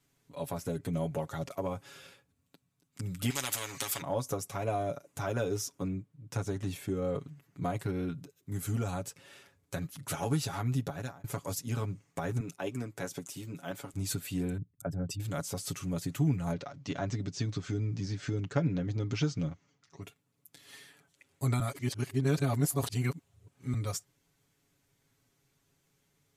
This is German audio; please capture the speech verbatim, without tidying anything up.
auf was der genau Bock hat. Aber gehen wir davon, davon aus, dass Tyler Tyler ist und tatsächlich für Michael Gefühle hat, dann glaube ich, haben die beide einfach aus ihren beiden eigenen Perspektiven einfach nicht so viel Alternativen, als das zu tun, was sie tun. Halt die einzige Beziehung zu führen, die sie führen können, nämlich eine beschissene. Gut. Und dann geht es noch, dass